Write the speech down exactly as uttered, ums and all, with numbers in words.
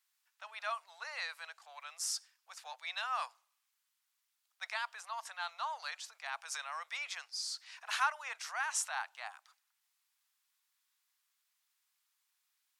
that we don't live in accordance with what we know. The gap is not in our knowledge, the gap is in our obedience. And how do we address that gap?